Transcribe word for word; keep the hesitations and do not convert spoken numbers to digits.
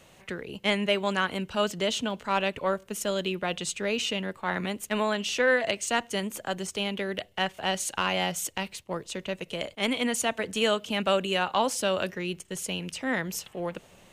and they will not impose additional product or facility registration requirements and will ensure acceptance of the standard F S I S export certificate. And in a separate deal, Cambodia also agreed to the same terms for the